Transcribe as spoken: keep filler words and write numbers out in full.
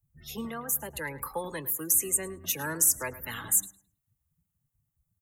He knows that during cold and flu season, germs spread fast.